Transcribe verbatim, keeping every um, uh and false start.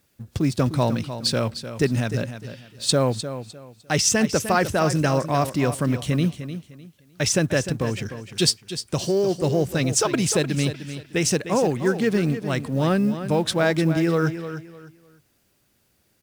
Please don't call me. So didn't have that. So I sent the five thousand dollars off deal from McKinney. I sent that to Bossier. Just just the whole the whole thing. And somebody said to me, they said, "Oh, you're giving like one Volkswagen dealer